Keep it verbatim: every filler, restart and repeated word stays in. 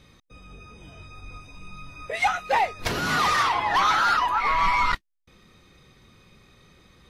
Beyonce!